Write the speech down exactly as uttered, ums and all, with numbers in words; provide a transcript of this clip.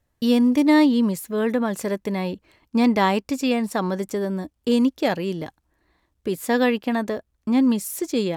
എന്തിനാ ഈ miss world മത്സരത്തിനായി ഞാൻ ഡയറ്റ് ചെയ്യാൻ സമ്മതിച്ചതെന്ന് എനിക്കറിയില്ല. പിസ്സ കഴിക്കണത് ഞാൻ മിസ് ചെയ്യാ.